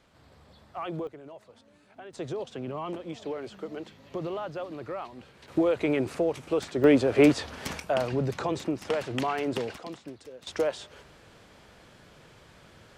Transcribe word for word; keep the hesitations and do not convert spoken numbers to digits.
I work in an office and it's exhausting, you know, I'm not used to wearing this equipment, but the lads out in the ground working in forty plus degrees of heat uh, with the constant threat of mines or constant uh, stress,